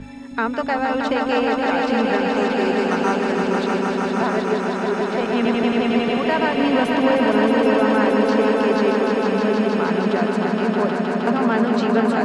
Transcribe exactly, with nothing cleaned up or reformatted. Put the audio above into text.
આમ તો કહેવાયું છે કે પ્રાચીન ગ્રંથો છે, મહાગ્રંથો છે, મોટાભાગની વસ્તુઓ વર્ણન કરવામાં આવી છે કે જે માનવજાત સાથે હોય અથવા માનવ જીવન સાથે